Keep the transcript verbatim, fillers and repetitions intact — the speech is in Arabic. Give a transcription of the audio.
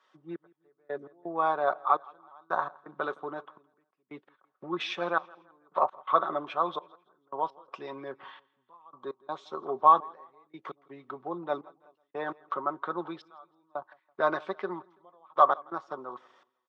تجيب البيبان وورق علشان نعلقها في البلكونات ومن بيت لبيت، والشارع كله يبقى فرحان. انا مش عاوز اقول ان وصلت لان بعض الناس وبعض الاهالي كانوا بيجيبوا لنا الماده الخام، وكمان كانوا بيساعدونا. ده انا فاكر في مره واحده عملنا لنا سندوتش